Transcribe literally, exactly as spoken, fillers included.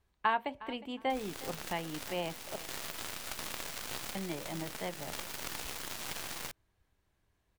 A fedri di ddeud wrtha i beth hynny yn y llyfr?